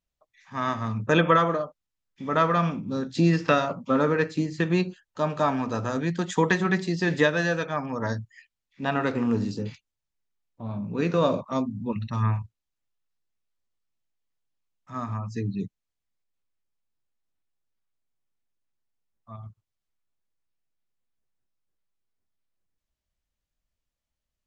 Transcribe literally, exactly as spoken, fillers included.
हाँ हाँ, पहले बड़ा बड़ा बड़ा बड़ा चीज था, बड़े बड़े चीज से भी कम काम होता था, अभी तो छोटे छोटे चीज से ज्यादा ज्यादा काम हो रहा है नैनो टेक्नोलॉजी से। हाँ वही तो अब बोलता। हाँ हाँ हाँ शिव जी। हाँ